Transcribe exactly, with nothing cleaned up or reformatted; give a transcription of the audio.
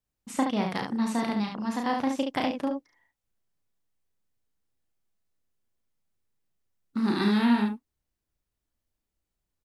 Masak ya Kak, penasaran ya. Masak apa sih Kak itu? Heeh.